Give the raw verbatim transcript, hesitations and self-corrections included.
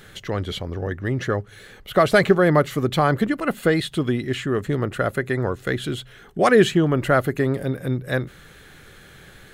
joins us on the Roy Green Show. Scott, thank you very much for the time. Could you put a face to the issue of human trafficking, or faces? What is human trafficking, and and and